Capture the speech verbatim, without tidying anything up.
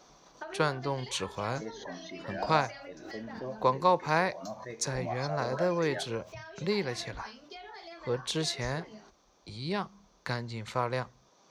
转动指环，很快，广告牌在原来的位置立了起来，和之前一样干净发亮。